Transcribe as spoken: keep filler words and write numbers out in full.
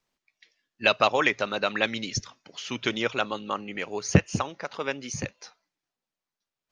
La parole est à Madame la ministre, pour soutenir l'amendement numéro sept cent quatre-vingt-dix-sept.